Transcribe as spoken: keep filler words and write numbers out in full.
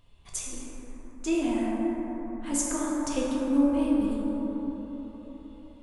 Dear has gone taking your baby.